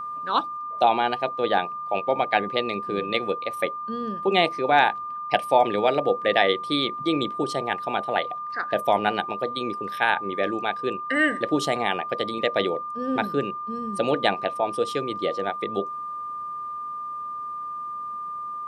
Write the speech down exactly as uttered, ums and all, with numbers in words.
เนาะต่อมานะครับตัวอย่างของป้อมปราการประเภทหนึ่งคือ network effect พูดง่ายคือว่าแพลตฟอร์มหรือว่าระบบใดๆที่ยิ่งมีผู้ใช้งานเข้ามาเท่าไหร่แพลตฟอร์มนั้นอ่ะมันก็ยิ่งมีคุณค่ามี value มากขึ้นและผู้ใช้งานอ่ะก็จะยิ่งได้ประโยชน์มากขึ้นสมมติอย่างแพลตฟอร์มโซเชียลมีเดียใช่ไหม Facebook